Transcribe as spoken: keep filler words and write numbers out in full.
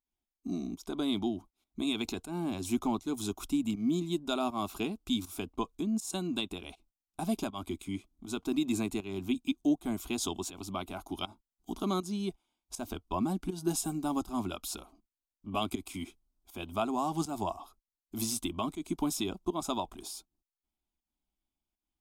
Hum, c'était bien beau. Mais avec le temps, ce compte-là vous a coûté des milliers de dollars en frais, puis vous ne faites pas une scène d'intérêt. Avec la Banque Q, vous obtenez des intérêts élevés et aucun frais sur vos services bancaires courants. Autrement dit, ça fait pas mal plus de scènes dans votre enveloppe, ça. Banque Q, faites valoir vos avoirs. Visitez banque q point c a pour en savoir plus.